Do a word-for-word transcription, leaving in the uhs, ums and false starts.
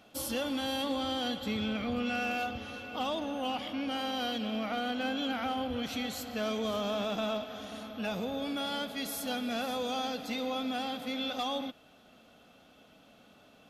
السماوات العلى الرحمن على العرش استوى له ما في السماوات وما في الأرض